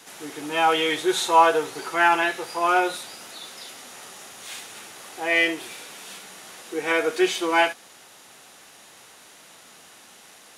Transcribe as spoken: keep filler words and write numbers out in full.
We can now use this side of the crown amplifiers, and we have additional amp